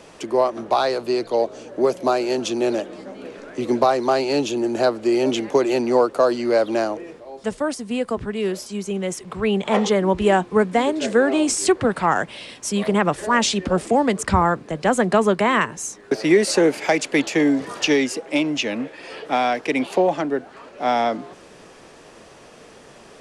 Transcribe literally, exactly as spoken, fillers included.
to go out and buy a vehicle with my engine in it. You can buy my engine and have the engine put in your car you have now. The first vehicle produced using this green engine will be a Revenge Verde supercar, so you can have a flashy performance car that doesn't guzzle gas. With the use of H P two G's engine, uh, getting four hundred um,